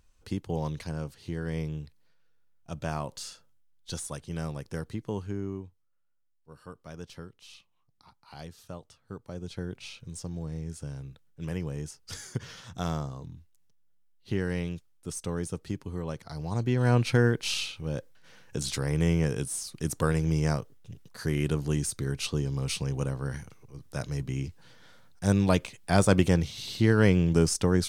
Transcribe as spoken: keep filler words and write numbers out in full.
people and kind of hearing about just like, you know, like there are people who were hurt by the church. I felt hurt by the church in some ways and in many ways. um, hearing the stories of people who are like, I want to be around church, but it's draining. It's, it's burning me out creatively, spiritually, emotionally, whatever that may be. And like, as I began hearing those stories